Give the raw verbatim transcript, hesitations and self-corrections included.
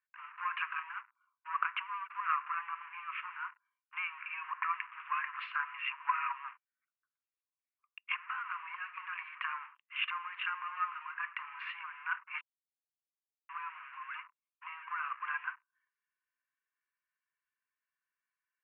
enkwatagana wakati w'enkulaakulana mu byenfuna n'engeri obutonde bwe bwali busaanyizibwawo. Ebbanga bwe lyagenda liyitawo, ekitongole ky'amawanga amagatte mu nsi yonna bwebungulule n'enkulaakulana